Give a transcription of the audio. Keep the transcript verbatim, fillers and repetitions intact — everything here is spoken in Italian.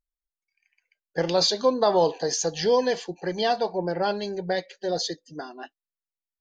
Per la seconda volta in stagione fu premiato come running back della settimana.